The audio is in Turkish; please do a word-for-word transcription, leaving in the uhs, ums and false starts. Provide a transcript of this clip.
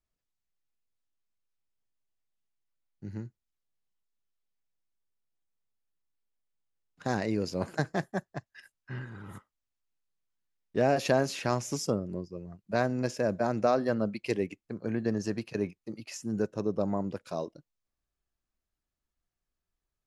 Hı hı. Ha, iyi o zaman. Ya sen şanslısın o zaman. Ben mesela ben Dalyan'a bir kere gittim. Ölüdeniz'e bir kere gittim. İkisinin de tadı damağımda kaldı.